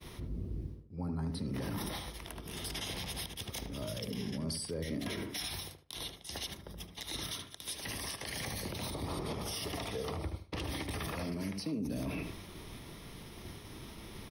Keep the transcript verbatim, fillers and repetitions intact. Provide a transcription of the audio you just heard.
one nineteen down. All right, give me one second. Okay, one nineteen down.